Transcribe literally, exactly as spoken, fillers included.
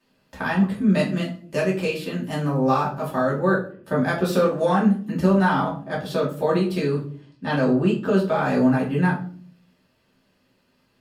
Time, commitment, dedication, and a lot of hard work. From episode one until now, episode forty-two, not a week goes by when I do not